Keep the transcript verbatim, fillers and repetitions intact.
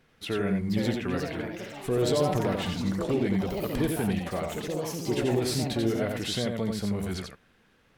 and music director for his own productions, including the Epiphany Project, which we'll listen to after sampling some of his